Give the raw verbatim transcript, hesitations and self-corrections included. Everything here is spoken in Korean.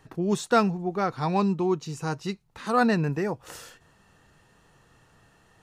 보수당 후보가 강원도지사직 탈환했는데요.